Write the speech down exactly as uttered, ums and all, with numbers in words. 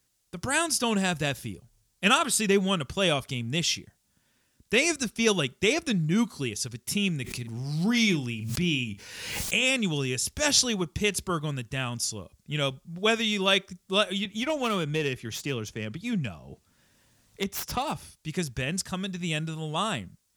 The Browns don't have that feel. And obviously they won a playoff game this year. They have the feel like they have the nucleus of a team that could really be annually, especially with Pittsburgh on the downslope. You know, whether you like, you, you don't want to admit it if you're a Steelers fan, but you know, it's tough because Ben's coming to the end of the line.